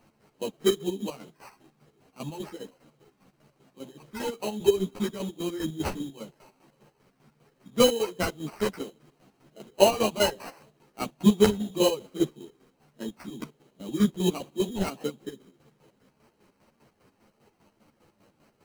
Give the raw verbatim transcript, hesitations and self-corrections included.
of people's lives. I'm okay. But it's still ongoing thing I'm going in this new way. Joy has been settled that all of us have proven God faithful and true. And we too have proven ourselves faithful.